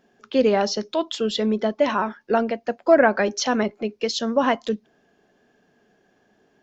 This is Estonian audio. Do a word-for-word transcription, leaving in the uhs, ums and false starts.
Kirjas, et otsuse, mida teha, langetab korrakaitseametnik, kes on vahetult